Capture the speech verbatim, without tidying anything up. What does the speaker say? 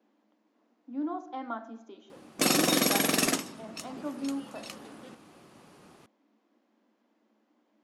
Eunos M R T Station, and Anchorvale Crescent.